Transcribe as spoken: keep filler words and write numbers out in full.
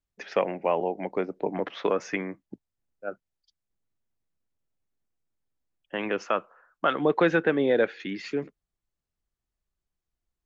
Tipo, só um vale alguma coisa para uma pessoa assim. É engraçado. Mano, uma coisa também era fixe.